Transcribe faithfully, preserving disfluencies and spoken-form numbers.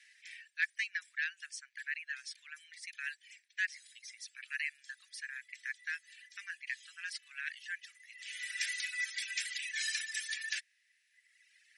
L'acte inaugural del centenari de l'Escola Municipal d'Arts i Oficis. Parlarem de com serà aquest acte amb el director de l'escola, Joan Jorquer.